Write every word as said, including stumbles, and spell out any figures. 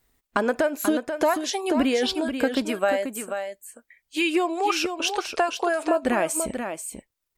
Она танцует, Она танцует так же небрежно, небрежно как, одевается. как одевается. Ее муж, Ее муж что-то такое что в Мадрасе.